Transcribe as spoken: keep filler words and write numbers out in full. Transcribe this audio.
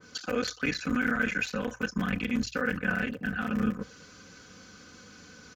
Host, please familiarize yourself with my Getting Started guide and how to move